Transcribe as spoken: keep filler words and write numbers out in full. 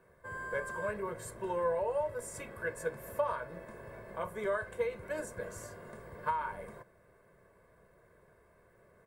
that's going to explore all the secrets and fun of the arcade business. Hi.